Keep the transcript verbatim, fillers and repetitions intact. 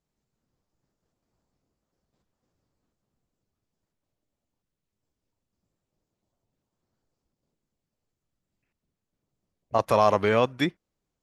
قطع العربيات دي.